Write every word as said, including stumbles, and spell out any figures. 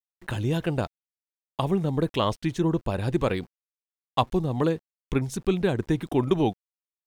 കളിയാക്കണ്ട. അവൾ നമ്മടെ ക്ലാസ് ടീച്ചറോട് പരാതി പറയും, അപ്പൊ നമ്മളെ പ്രിൻസിപ്പലിന്റെ അടുത്തേക്ക് കൊണ്ടുപോകും.